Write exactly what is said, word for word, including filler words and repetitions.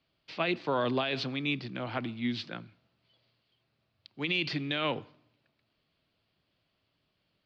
fight for our lives, and we need to know how to use them. We need to know